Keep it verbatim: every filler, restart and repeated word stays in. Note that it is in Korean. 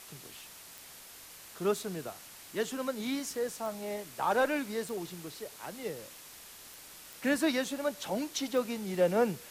것이죠. 그렇습니다. 예수님은 이 세상의 나라를 위해서 오신 것이 아니에요. 그래서 예수님은 정치적인 일에는